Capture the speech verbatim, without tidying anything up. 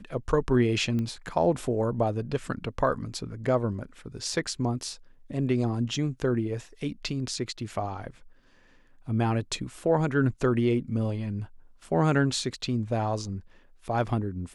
appropriations called for by the different departments of the government for the six months ending on June thirtieth, eighteen sixty-five, amounted to four hundred thirty-eight million, four hundred sixteen thousand, five hundred